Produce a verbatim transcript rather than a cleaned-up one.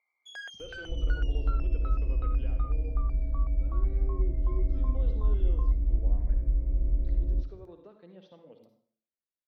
Все, що йому треба було зробити, це сказати «гля». Ну, можна з вами. Ти б сказав, так, звісно, можна.